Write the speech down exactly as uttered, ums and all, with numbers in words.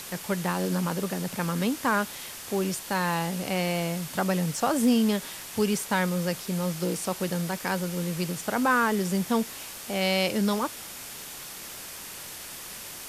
acordada na madrugada para amamentar, por estar é, trabalhando sozinha, por estarmos aqui nós dois só cuidando da casa, do Olivia e dos trabalhos. Então, é, eu não